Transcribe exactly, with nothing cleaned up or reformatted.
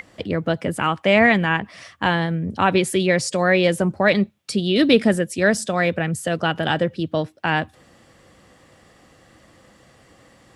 that your book is out there and that um, obviously your story is important to you because it's your story, but I'm so glad that other people uh,